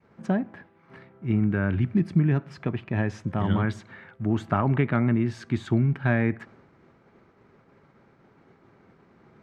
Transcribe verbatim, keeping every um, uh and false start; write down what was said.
Zeit. In der Liebnitzmühle hat es, glaube ich, geheißen damals, ja. wo es darum gegangen ist, Gesundheit